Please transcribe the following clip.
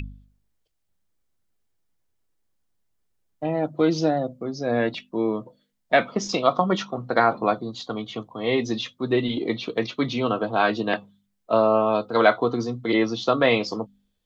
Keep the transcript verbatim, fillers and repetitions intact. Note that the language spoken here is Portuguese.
É, pois é, pois é, tipo. É, porque assim, a forma de contrato lá que a gente também tinha com eles, eles poderiam, eles, eles podiam, na verdade, né, ah, trabalhar com outras empresas também, só não